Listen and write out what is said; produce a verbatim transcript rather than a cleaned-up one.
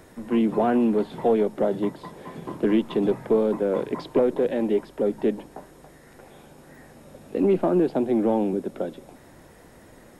Everyone was for your projects, the rich and the poor, the exploiter and the exploited. Then we found there was something wrong with the project.